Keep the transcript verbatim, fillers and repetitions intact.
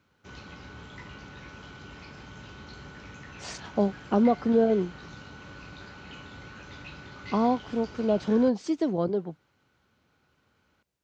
어, 아마 그러면, 아, 그렇구나. 저는 시즌 일을 못